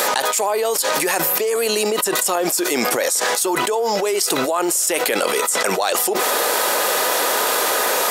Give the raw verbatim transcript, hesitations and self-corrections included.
At trials, you have very limited time to impress, so don't waste one second of it. And while football